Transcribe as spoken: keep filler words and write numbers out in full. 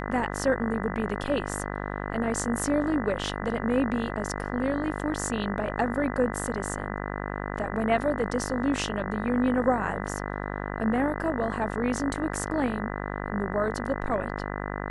that certainly would be the case, and I sincerely wish that it may be as clearly foreseen by every good citizen that whenever the dissolution of the Union arrives, America will have reason to exclaim, in the words of the poet,